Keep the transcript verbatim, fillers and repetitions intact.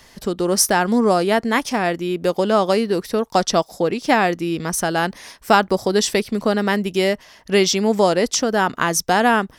تو درست درمون رعایت نکردی، به قول آقای دکتر قاچاق خوری کردی، مثلا فرد با خودش فکر میکنه من دیگه رژیمو وارد شدم، از برم،